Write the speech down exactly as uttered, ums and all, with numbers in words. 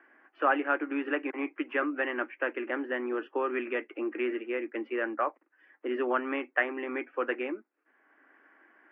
So all you have to do is like you need to jump when an obstacle comes, then your score will get increased here. You can see that on top. There is a one minute time limit for the game.